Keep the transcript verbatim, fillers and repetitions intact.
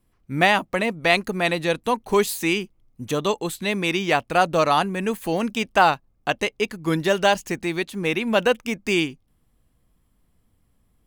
ਮੈਂ ਆਪਣੇ bank manager ਤੋਂ ਖੁਸ਼ ਸੀ ਜਦੋਂ ਉਸ ਨੇ ਮੇਰੀ ਯਾਤਰਾ ਦੌਰਾਨ ਮੈਨੂੰ ਫ਼ੋਨ ਕੀਤਾ ਅਤੇ ਇੱਕ ਗੁੰਝਲਦਾਰ ਸਥਿਤੀ ਵਿੱਚ ਮੇਰੀ ਮਦਦ ਕੀਤੀ।